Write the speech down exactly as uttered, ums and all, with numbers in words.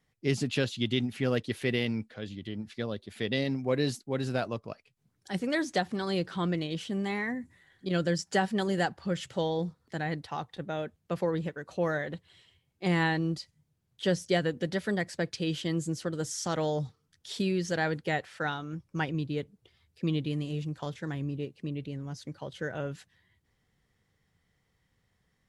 Is it just you didn't feel like you fit in because you didn't feel like you fit in? What is what does that look like? I think there's definitely a combination there. You know, there's definitely that push-pull that I had talked about before we hit record. And just, yeah, the, the different expectations and sort of the subtle cues that I would get from my immediate community in the Asian culture, my immediate community in the Western culture of